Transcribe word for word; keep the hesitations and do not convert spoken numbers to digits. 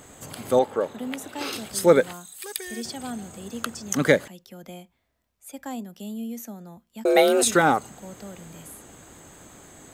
Velcro. Slip it. Okay. Main strap.